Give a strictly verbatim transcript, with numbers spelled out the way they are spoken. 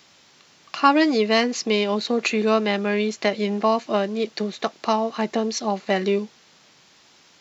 current events may also trigger memories that involve a need to stockpile items of value